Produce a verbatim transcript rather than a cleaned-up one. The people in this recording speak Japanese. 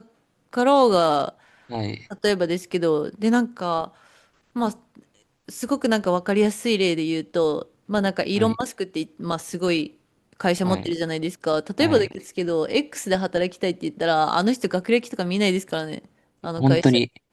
かろうが、はい。例えばですけど、で、なんか、まあ、すごくなんかわかりやすい例で言うと、まあなんかイーロン・はい。マスクって、まあすごい会社持ってるはい。じゃないですか。例えばではい。すけど、X で働きたいって言ったら、あの人学歴とか見ないですからね。あの会社。本当に。